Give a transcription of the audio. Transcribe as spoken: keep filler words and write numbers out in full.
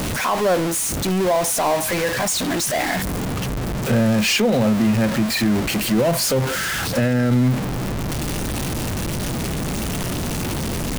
problems do you all solve for your customers there? Uh, sure, I'll be happy to kick you off. So, um,